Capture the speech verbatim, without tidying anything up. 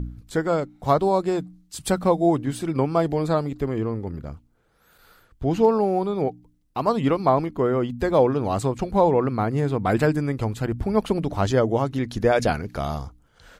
제가 과도하게 집착하고 뉴스를 너무 많이 보는 사람이기 때문에 이러는 겁니다. 보수 언론은 아마도 이런 마음일 거예요. 이때가 얼른 와서 총파업을 얼른 많이 해서 말 잘 듣는 경찰이 폭력성도 과시하고 하길 기대하지 않을까.